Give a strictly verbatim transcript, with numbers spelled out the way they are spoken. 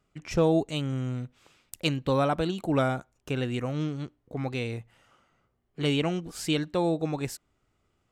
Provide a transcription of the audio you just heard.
show en, en toda la película que le dieron como que le dieron cierto como que